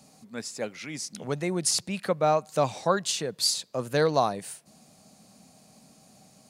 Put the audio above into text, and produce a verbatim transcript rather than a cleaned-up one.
when they would speak about the hardships of their life,